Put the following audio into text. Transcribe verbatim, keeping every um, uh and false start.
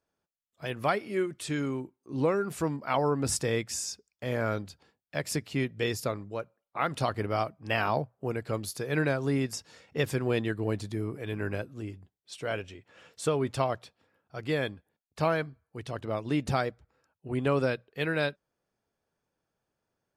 I invite you to learn from our mistakes and execute based on what I'm talking about now when it comes to internet leads, if and when you're going to do an internet lead strategy. So we talked, again, time, we talked about lead type. We know that internet